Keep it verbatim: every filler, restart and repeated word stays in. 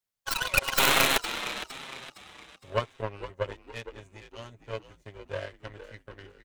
What's going on, everybody? It is the Unfiltered Single Dad coming to you from a